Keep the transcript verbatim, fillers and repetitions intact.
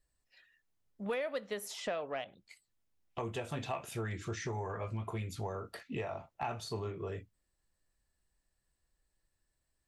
Where would this show rank? Oh, definitely top three for sure of McQueen's work. Yeah, absolutely.